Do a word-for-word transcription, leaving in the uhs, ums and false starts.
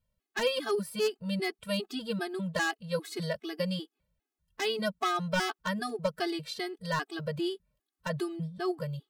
ꯑꯩ ꯍꯧꯖꯤꯛ ꯃꯤꯅꯠ ꯇ꯭ꯋꯦꯟꯇꯤꯒꯤ ꯃꯅꯨꯡꯗ ꯌꯧꯁꯤꯜꯂꯛꯂꯒꯅꯤ꯫ ꯑꯩꯅ ꯄꯥꯝꯕ ꯑꯅꯧꯕ ꯀꯂꯦꯛꯁꯟ ꯂꯥꯛꯂꯕꯗꯤ ꯑꯗꯨꯝ ꯂꯧꯒꯅꯤ꯫